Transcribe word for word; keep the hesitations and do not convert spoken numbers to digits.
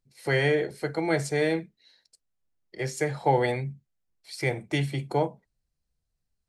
Fue, fue como ese, ese joven científico